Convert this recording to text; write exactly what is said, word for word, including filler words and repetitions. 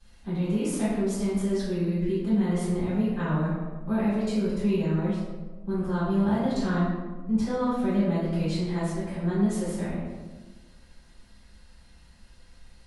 Under these circumstances, we repeat the medicine every hour or every two or three hours, one globule at a time, until all further medication has become unnecessary.